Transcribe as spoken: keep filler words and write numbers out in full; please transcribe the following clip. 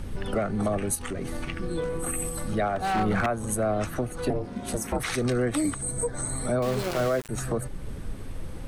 grandmother's place. Yes. Yeah, she um, has uh, fourth gen- she's fourth generation. My, yes. my wife is fourth